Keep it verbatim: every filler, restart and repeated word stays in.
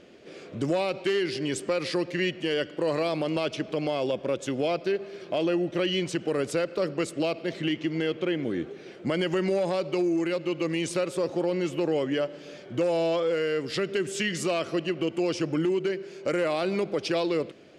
Два тижні з першого квітня, як програма начебто мала працювати, але українці по рецептах безплатних ліків не отримують. У мене вимога до уряду, до Міністерства охорони здоров'я, до е, вжити всіх заходів до того, щоб люди реально почали отримувати.